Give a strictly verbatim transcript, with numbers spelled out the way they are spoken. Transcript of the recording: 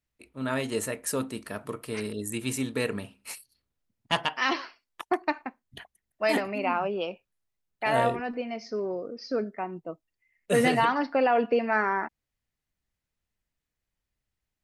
una belleza exótica porque es difícil verme. Ah, bueno, mira, oye, cada Ay, uno tiene su, su encanto. Pues venga, vamos con la última,